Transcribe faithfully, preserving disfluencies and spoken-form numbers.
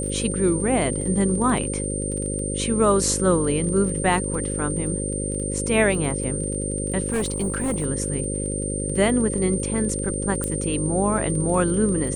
She grew red and then white. She rose slowly and moved backward from him, staring at him, at first incredulously, then with an intense perplexity more and more luminous